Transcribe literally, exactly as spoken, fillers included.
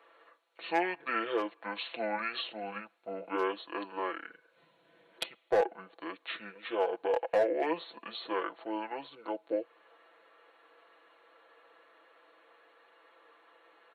So they have to slowly, slowly progress and like keep up with the change. Uh. But ours is like, for example, Singapore.